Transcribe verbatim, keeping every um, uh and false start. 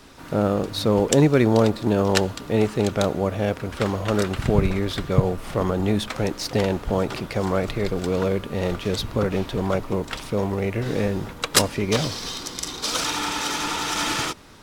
Uh, so anybody wanting to know anything about what happened from one hundred forty years ago from a newsprint standpoint can come right here to Willard and just put it into a microfilm reader and off you go.